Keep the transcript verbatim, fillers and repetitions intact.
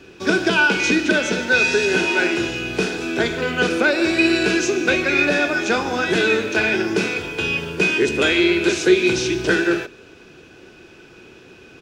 Good God, she's dressing up in rain, painting her face and making love, showing her tan. It's plain to see she turned her